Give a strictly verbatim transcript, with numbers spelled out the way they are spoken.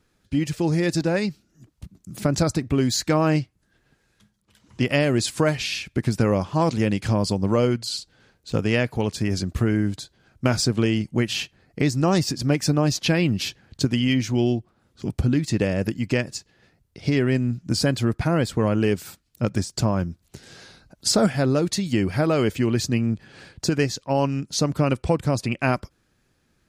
Beautiful here today. Fantastic blue sky. The air is fresh because there are hardly any cars on the roads, so the air quality has improved massively, which is nice. It makes a nice change to the usual sort of polluted air that you get here in the centre of Paris where I live at this time. So hello to you. Hello if you're listening to this on some kind of podcasting app.